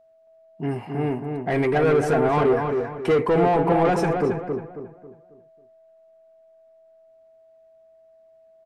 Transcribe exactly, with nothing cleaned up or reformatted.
Uh-huh. Ahí me encanta la zanahoria. ¿Qué, cómo, ¿Cómo lo haces tú?